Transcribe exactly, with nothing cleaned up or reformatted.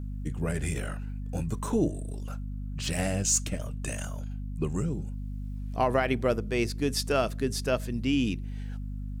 right here on the Cool Jazz Countdown. LaRue. Alrighty, Brother Bass. Good stuff. Good stuff indeed.